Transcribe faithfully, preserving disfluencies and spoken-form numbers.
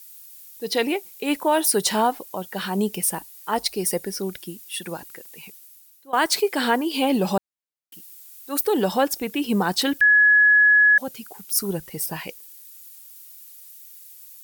तो चलिए एक और सुझाव और कहानी के साथ आज के इस एपिसोड की शुरुआत करते हैं। तो आज की कहानी है लाहौल की। दोस्तों, लाहौल स्पीति हिमाचल बहुत ही खूबसूरत हिस्सा है।